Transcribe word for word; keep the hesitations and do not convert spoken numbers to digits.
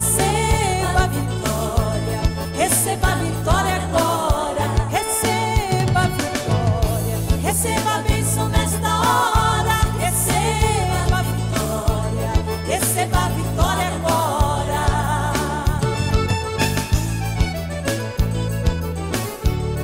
Receba a vitória, receba a vitória agora. Receba a vitória, receba a bênção nesta hora. Receba a vitória, receba a vitória agora.